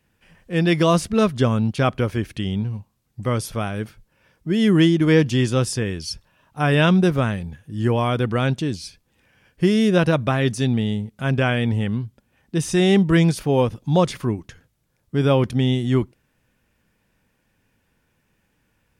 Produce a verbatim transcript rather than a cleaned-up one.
In the Gospel of John, chapter fifteen, verse five, we read where Jesus says, I am the vine, you are the branches. He that abides in me, and I in him, the same brings forth much fruit. Without me you